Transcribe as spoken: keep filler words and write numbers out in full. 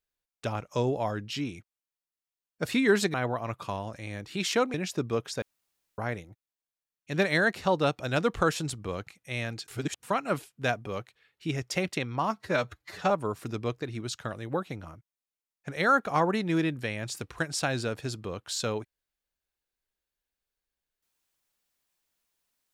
dot org. A few years ago, I were on a call, and he showed me finish the books that he was writing. And then Eric held up another person's book, and for the front of that book, he had taped a mock-up cover for the book that he was currently working on. And Eric already knew in advance the print size of his book, so